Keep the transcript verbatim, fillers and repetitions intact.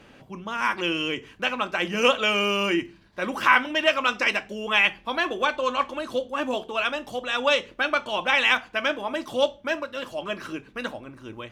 ขอบคุณมากเลยได้กำลังใจเยอะเลยแต่ลูกค้ามันไม่ได้กำลังใจจากกูไงเพราะแม่งบอกว่าตัวน็อตก็ไม่ครบกูให้หกตัวแล้วแม่งครบแล้วเว้ยแม่งประกอบได้แล้วแต่แม่งบอกว่าไม่ครบแม่งจะขอเงินคืนแม่งจะขอเงินคืนเว้ย